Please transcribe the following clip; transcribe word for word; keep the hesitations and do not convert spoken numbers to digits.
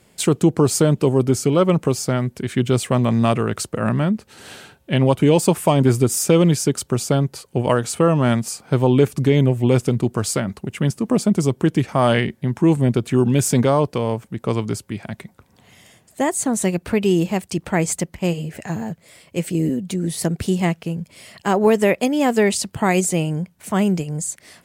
extra two percent over this eleven percent if you just run another experiment. And what we also find is that seventy-six percent of our experiments have a lift gain of less than two percent, which means two percent is a pretty high improvement that you're missing out of because of this p-hacking. That sounds like a pretty hefty price to pay uh, if you do some p-hacking. Uh, were there any other surprising findings